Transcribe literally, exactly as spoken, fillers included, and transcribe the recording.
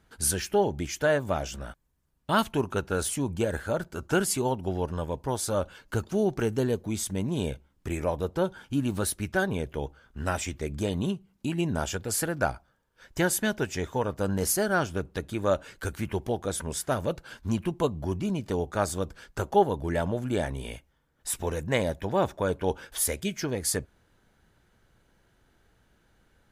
Защо обичта е важна? Авторката Сю Герхард търси отговор на въпроса какво определя кои сме ние, природата или възпитанието, нашите гени или нашата среда. Тя смята, че хората не се раждат такива, каквито по-късно стават, нито пък годините оказват такова голямо влияние. Според нея това, в което всеки човек се